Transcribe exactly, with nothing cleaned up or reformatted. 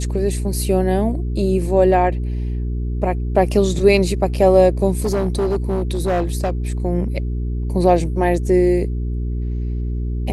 as coisas funcionam e vou olhar para, para aqueles doentes e para aquela confusão toda com outros olhos, sabes? Com, com os olhos mais de